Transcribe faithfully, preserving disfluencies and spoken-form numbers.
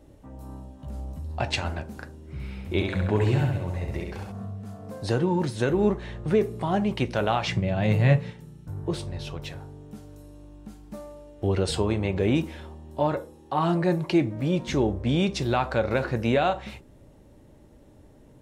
अचानक एक बुढ़िया ने उन्हें देखा। जरूर जरूर वे पानी की तलाश में आए हैं, उसने सोचा। वो रसोई में गई और आंगन के बीचों बीच लाकर रख दिया